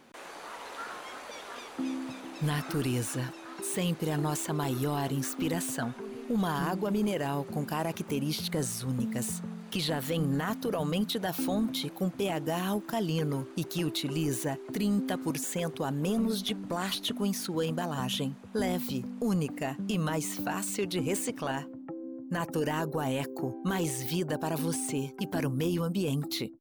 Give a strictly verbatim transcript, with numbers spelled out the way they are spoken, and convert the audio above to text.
Natureza, sempre a nossa maior inspiração. Uma água mineral com características únicas, que já vem naturalmente da fonte com pH alcalino e que utiliza trinta por cento a menos de plástico em sua embalagem. Leve, única e mais fácil de reciclar. Naturágua Eco, mais vida para você e para o meio ambiente.